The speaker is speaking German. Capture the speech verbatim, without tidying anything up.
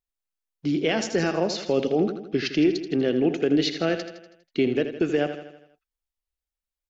Die erste Herausforderung besteht in der Notwendigkeit, den Wettbewerb